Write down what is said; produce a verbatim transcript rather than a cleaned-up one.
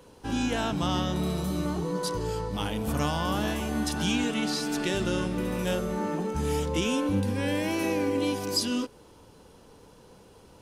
Diamant, mein Freund, dir ist gelungen, den König zu